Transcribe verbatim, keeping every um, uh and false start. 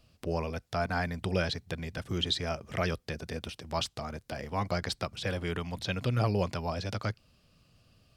puolelle tai näin, niin tulee sitten niitä fyysisiä rajoitteita tietysti vastaan, että ei vaan kaikesta selviydy, mutta se nyt on ihan luontevaa, ei sieltä kaikki